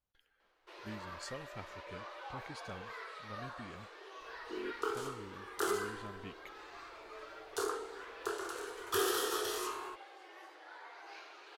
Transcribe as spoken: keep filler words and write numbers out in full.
These are South Africa, Pakistan, Namibia, Cameroon and Mozambique.